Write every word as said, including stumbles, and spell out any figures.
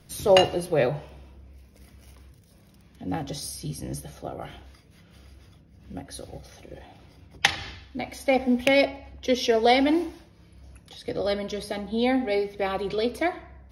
salt as well. And that just seasons the flour. Mix it all through. Next step in prep, juice your lemon. Just get the lemon juice in here, ready to be added later.